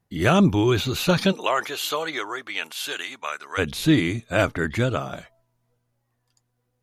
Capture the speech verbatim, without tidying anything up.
Yanbu is the second largest Saudi Arabian city by the Red Sea after Jeddah.